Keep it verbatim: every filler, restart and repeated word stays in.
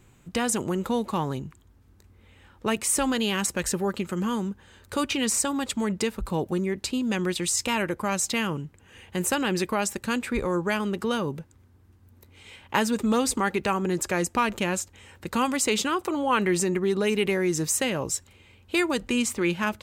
doesn't when cold calling. Like so many aspects of working from home, coaching is so much more difficult when your team members are scattered across town, and sometimes across the country or around the globe. As with most Market Dominance Guys podcasts, the conversation often wanders into related areas of sales. Hear what these three have